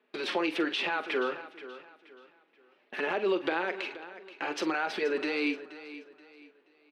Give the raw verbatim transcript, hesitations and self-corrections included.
the twenty-third chapter, and I had to look back. I had someone ask me the other day,